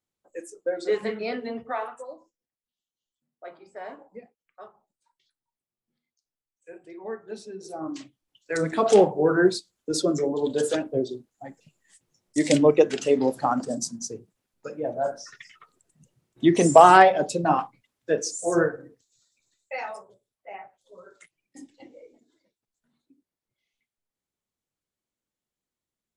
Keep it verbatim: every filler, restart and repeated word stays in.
It's, there's a. Does it end in Chronicles? Like you said? Yeah. Oh. The, the order, this is, um, there's a couple of orders. This one's a little different. There's a, like, you can look at the table of contents and see. But yeah, that's, you can buy a Tanakh that's ordered. Spell that word.